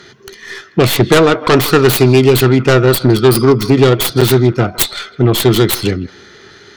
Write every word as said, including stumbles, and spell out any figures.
L'arxipèlag consta de cinc illes habitades més dos grups d'illots deshabitats en els seus extrems.